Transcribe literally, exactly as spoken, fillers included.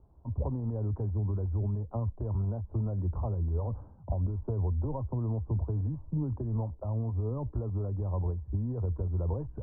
premier mai, à l'occasion de la journée internationale des travailleurs. En Deux-Sèvres, deux rassemblements sont prévus simultanément à onze heures, place de la Gare à Bréchy et place de la Brèche